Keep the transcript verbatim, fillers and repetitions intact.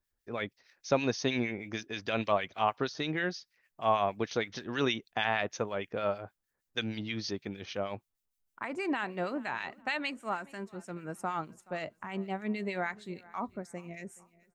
like some of the singing is, is done by like opera singers, uh, which like really add to like uh the music in the show. I did not know that. That makes a lot of sense with some of the songs, but I never knew they were actually opera singers.